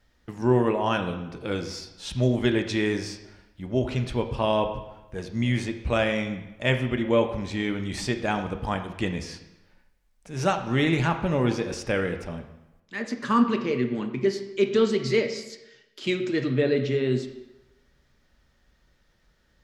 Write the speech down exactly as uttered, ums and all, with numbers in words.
Rural Ireland as small villages, you walk into a pub, there's music playing, everybody welcomes you, and you sit down with a pint of Guinness. Does that really happen, or is it a stereotype? That's a complicated one, because it does exist. Cute little villages,